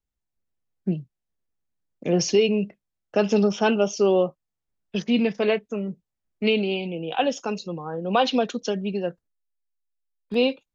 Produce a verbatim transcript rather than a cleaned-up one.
Hm. Deswegen ganz interessant, was so verschiedene Verletzungen. Nee, nee, nee, nee, alles ganz normal. Nur manchmal tut's halt, wie gesagt, weh.